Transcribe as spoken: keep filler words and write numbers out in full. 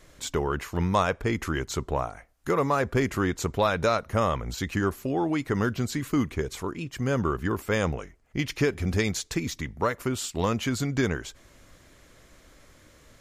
Storage from My Patriot Supply. Go to my patriot supply dot com and secure four-week emergency food kits for each member of your family. Each kit contains tasty breakfasts, lunches, and dinners.